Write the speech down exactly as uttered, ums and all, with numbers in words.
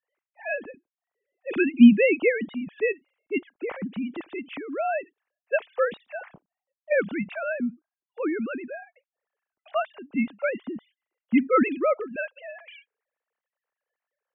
With eBay Guarantee Fit, it's guaranteed to fit your ride the first time, every time, or your money back. Plus, at these prices, you're burning rubber, not cash.